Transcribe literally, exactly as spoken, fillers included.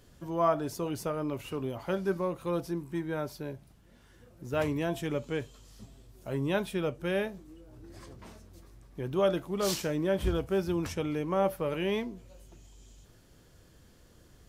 נבואה לאסור איסר על נפשו לא יאכל דבר ככל יוצא מפיו יעשה. זה העניין של הפה. העניין של הפה, ידוע לכולם שהעניין של הפה זה ונשלמה פרים